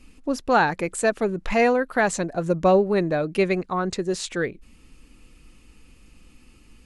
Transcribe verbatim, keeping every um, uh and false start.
was black except for the paler crescent of the bow window giving onto the street.